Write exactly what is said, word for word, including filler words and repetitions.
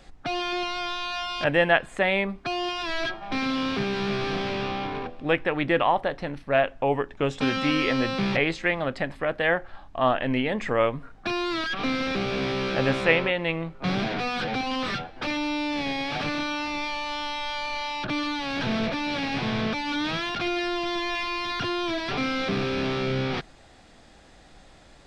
And then that same lick that we did off that tenth fret over goes to the D and the A string on the tenth fret there uh, in the intro. And the same ending